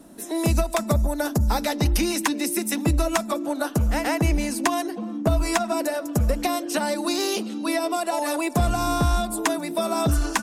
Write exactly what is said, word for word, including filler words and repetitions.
Me go fuck up una. I got the keys to the city, we go lock up una. Enemies won, but we over them. They can't try we, we are more than them. We fall out, when we fall out.